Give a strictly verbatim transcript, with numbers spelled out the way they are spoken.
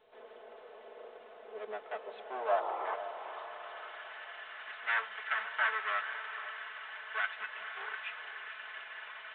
We messed up the spool out here. It's now become part of a blacksmithing forge.